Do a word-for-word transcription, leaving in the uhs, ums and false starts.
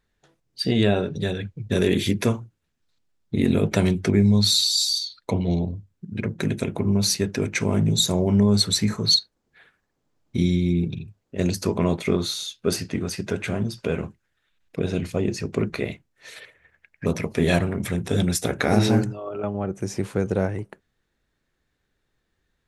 Sí, ya, ya de, ya de viejito. Y luego también tuvimos como, creo que le calculo unos siete, ocho años a uno de sus hijos. Y él estuvo con otros, pues sí, te digo siete, ocho años, pero pues él falleció porque lo atropellaron enfrente de nuestra casa. Uy, no, la muerte sí fue trágica.